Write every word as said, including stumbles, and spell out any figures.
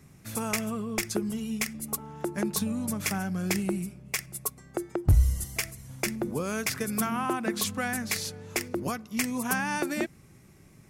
To me and to my family, words cannot express what you have in